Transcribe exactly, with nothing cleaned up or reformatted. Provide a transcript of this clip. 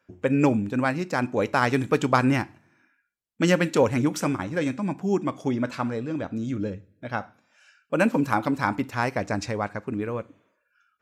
เป็นหนุ่มจนวันที่อาจารย์ป่วยตายจนถึงปัจจุบันเนี่ยมันยังเป็นโจทย์แห่งยุคสมัยที่เรายังต้องมาพูดมาคุยมาทำอะไรเรื่องแบบนี้อยู่เลยนะครับวันนั้นผมถามคำถามปิดท้ายกับอาจารย์ชัยวัฒน์ครับคุณวิโรจน์